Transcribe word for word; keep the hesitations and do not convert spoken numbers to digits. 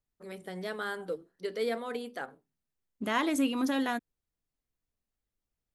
que me están llamando. Yo te llamo ahorita. Dale, seguimos hablando.